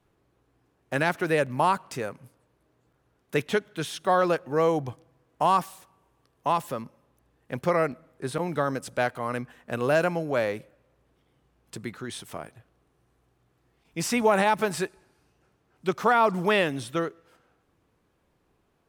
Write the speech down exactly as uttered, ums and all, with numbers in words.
And after they had mocked him, they took the scarlet robe off, off him and put on his own garments back on him and led him away to be crucified. You see what happens? The crowd wins. The,